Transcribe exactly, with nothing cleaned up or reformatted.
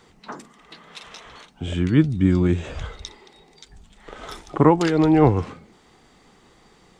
Живіт білий. Пробує на нього.